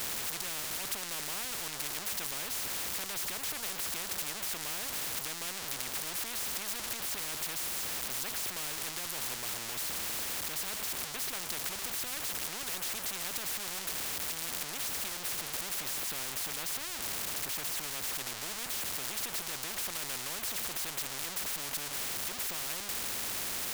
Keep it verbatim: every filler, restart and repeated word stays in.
Wo der Otto Normal ungeimpfte weiß, kann das ganz schön ins Geld gehen, zumal wenn man, wie die Profis, diese P C R-Tests sechsmal in der Woche machen muss. Das hat bislang der Club bezahlt. Nun entschied die Hertha-Führung, die nicht geimpften Profis zahlen zu lassen. Geschäftsführer Freddy Bobic berichtete der Bild von einer neunzig prozentigen Impfquote im Verein.